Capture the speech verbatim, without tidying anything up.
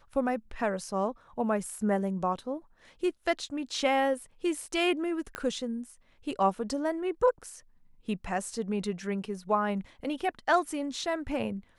for my parasol or my smelling bottle. He fetched me chairs, he stayed me with cushions, he offered to lend me books. He pestered me to drink his wine, and he kept Elsie in champagne.